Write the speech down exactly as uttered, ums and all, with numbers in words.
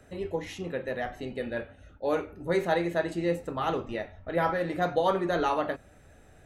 की कोशिश नहीं करते रैप सीन के अंदर, और वही सारी की सारी चीज़ें इस्तेमाल होती है। और यहाँ पे लिखा है born with a lava tongue.